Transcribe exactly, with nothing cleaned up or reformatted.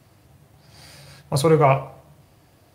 まあ、それが